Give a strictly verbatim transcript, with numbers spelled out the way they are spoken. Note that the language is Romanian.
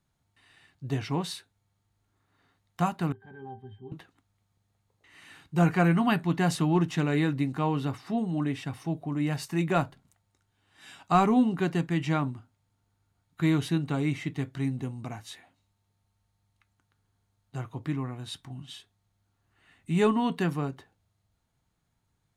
De jos, tatăl care l-a văzut, dar care nu mai putea să urce la el din cauza fumului și a focului, i-a strigat: aruncă-te pe geam, că eu sunt aici și te prind în brațe. Dar copilul a răspuns: eu nu te văd.